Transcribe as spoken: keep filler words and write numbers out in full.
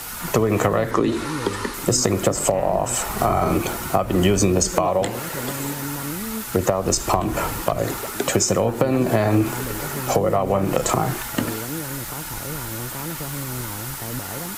doing correctly, this thing just fall off. And I've been using this bottle without this pump, but I twist it open and pull it out one at a time.